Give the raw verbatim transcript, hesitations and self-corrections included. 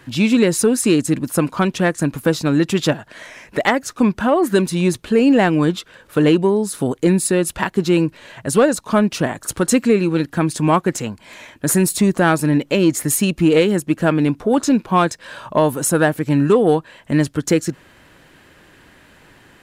usually associated with some contracts and professional literature. The Act compels them to use plain language for labels, for inserts, packaging, as well as contracts, particularly when it comes to marketing. Now, since two thousand eight, the C P A has become an important part of South African law and has protected